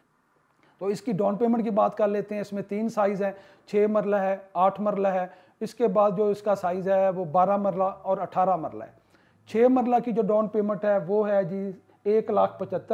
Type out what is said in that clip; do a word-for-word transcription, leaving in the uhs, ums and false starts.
तो इसकी down payment की बात कर लेते हैं। इसमें तीन साइज़ है, छः मरला है, आठ मरला है, इसके बाद जो इसका साइज़ है वो बारह मरला और अठारह मरला है। छः मरला की जो डाउन पेमेंट है वो है जी एक लाख पचहत्तर